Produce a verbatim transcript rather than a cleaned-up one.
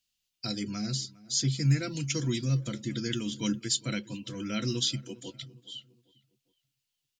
Además, se genera mucho ruido a partir de los golpes para controlar los hipopótamos.